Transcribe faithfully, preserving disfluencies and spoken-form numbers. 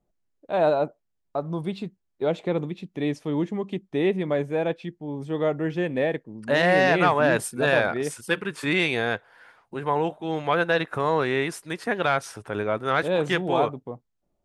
É, a- a- no vinte eu acho que era no vinte e três foi o último que teve, mas era tipo jogador genérico, nem, É, nem não, é, existe, nada a é, ver. sempre tinha. É. Os malucos, mó genericão, e isso nem tinha graça, tá ligado? Ainda mais É, porque, pô, zoado, pô.